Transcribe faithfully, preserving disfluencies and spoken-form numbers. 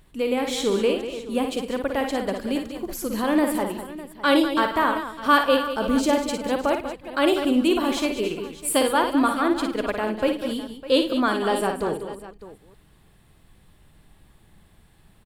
लेल्या शोले या चित्रपटाच्या दखलीत खूप सुधारणा झाली आणि आता हा एक अभिजात चित्रपट आणि हिंदी भाषेतील सर्वात महान चित्रपटांपैकी एक मानला जातो.